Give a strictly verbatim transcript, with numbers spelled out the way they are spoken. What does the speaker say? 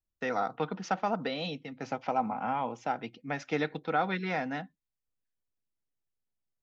sei lá, porque o pessoal fala bem, tem o pessoal que fala mal, sabe? Mas que ele é cultural, ele é, né?